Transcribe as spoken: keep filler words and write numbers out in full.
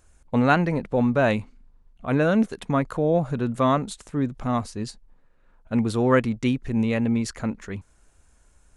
On landing at Bombay, I learned that my corps had advanced through the passes and was already deep in the enemy's country.